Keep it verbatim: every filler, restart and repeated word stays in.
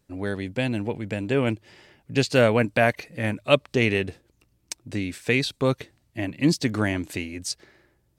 and where we've been and what we've been doing, we just uh, went back and updated the Facebook and Instagram feeds